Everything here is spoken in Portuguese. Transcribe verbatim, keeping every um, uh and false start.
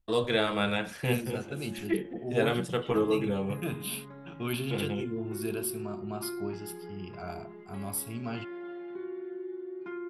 Holograma, né? Exatamente. Hoje a Geralmente era gente por já tem, holograma. hoje a gente já tem, Uhum. vamos dizer assim, uma, umas coisas que a, a nossa imagem